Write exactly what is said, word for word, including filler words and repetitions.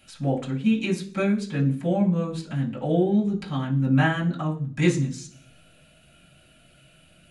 Walter, he is first and foremost and all the time the man of business.